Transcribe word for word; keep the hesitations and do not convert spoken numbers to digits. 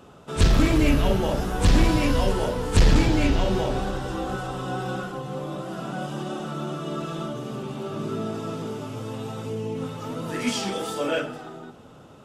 Screaming Allah, screaming Allah, screaming Allah. The issue of salat